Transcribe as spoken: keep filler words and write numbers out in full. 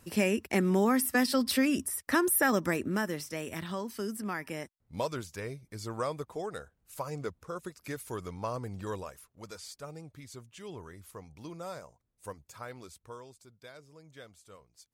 cake, and more special treats. Come celebrate Mother's Day at Whole Foods Market. Mother's Day is around the corner. Find the perfect gift for the mom in your life with a stunning piece of jewelry from Blue Nile. From timeless pearls to dazzling gemstones,